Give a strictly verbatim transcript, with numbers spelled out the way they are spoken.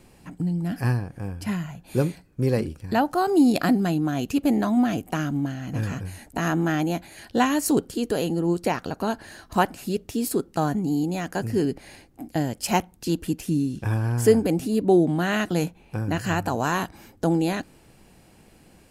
ดับหนึ่งนะใช่แล้วมีอะไรอีกแล้วก็มีอันใหม่ๆที่เป็นน้องใหม่ตามมานะคะตามมาเนี่ยล่าสุดที่ตัวเองรู้จักแล้วก็ฮอตฮิตที่สุดตอนนี้เนี่ยก็คือเอ่อ Chat จี พี ที ซึ่งเป็นที่บูมมากเลยนะคะแต่ว่าตรงเนี้ย